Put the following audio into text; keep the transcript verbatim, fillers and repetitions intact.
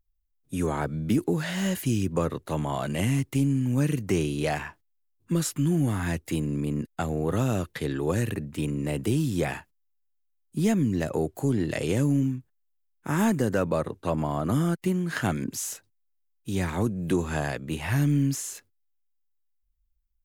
يعبئها في برطمانات وردية مصنوعة من أوراق الورد الندية. يملأ كل يوم عدد برطمانات خمس، يعدها بهمس